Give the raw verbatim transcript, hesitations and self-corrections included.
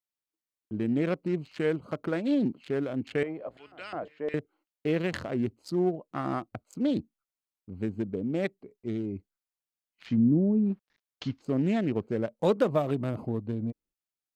לנרטיב של חקלאים, של אנשי עבודה, של ערך היצור העצמי, וזה באמת אה, שינוי קיצוני, אני רוצה לה... עוד דבר אם אנחנו עוד...